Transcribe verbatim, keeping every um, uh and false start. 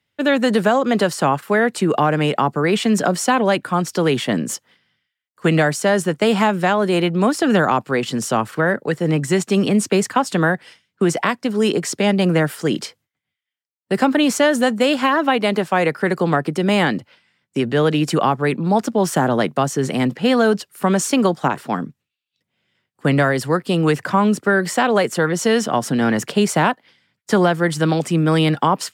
Further, the development of software to automate operations of satellite constellations. Quindar says that they have validated most of their operations software with an existing in-space customer who is actively expanding their fleet. The company says that they have identified a critical market demand, the ability to operate multiple satellite buses and payloads from a single platform. Quindar is working with Kongsberg Satellite Services, also known as KSAT, to leverage the multi-million ops